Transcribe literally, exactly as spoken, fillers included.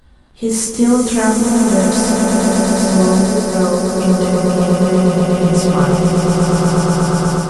His still-trembling lips slowly broke into a grin in his smile.